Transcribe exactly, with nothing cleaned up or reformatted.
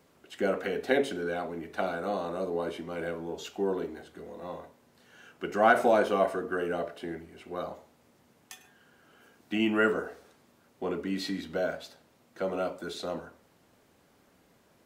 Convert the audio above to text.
But you got to pay attention to that when you tie it on, otherwise you might have a little squirreliness going on. But dry flies offer a great opportunity as well. Dean River, one of B C's best, coming up this summer.